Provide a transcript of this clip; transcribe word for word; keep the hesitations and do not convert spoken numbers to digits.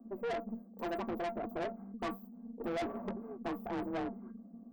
passiert. Also das ist das erzählt, dass wir, dass, äh,